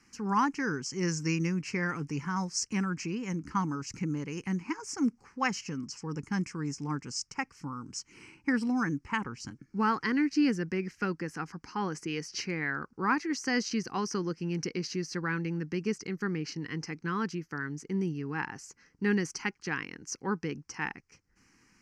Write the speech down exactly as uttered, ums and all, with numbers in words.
Rogers is the new chair of the House Energy and Commerce Committee and has some questions for the country's largest tech firms. Here's Lauren Patterson. While energy is a big focus of her policy as chair, Rogers says she's also looking into issues surrounding the biggest information and technology firms in the U S, known as tech giants or big tech.